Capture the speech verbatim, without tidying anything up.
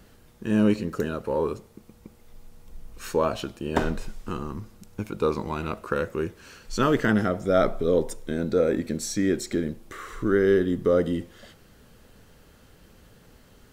And we can clean up all the flash at the end um, if it doesn't line up correctly. So now we kind of have that built, and uh, you can see it's getting pretty buggy.